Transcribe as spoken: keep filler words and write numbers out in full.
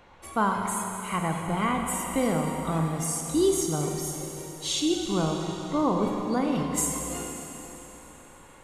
Fox had a bad spill on the ski slopes. She broke both legs.